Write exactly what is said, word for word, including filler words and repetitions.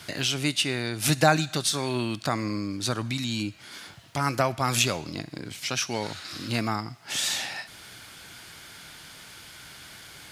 że wiecie, wydali to, co tam zarobili, Pan dał, Pan wziął, nie? Przeszło, nie ma.